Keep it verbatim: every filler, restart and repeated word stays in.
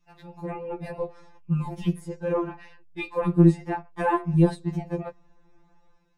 Ancora non abbiamo notizie per ora. Piccola curiosità, grandi ospiti internet.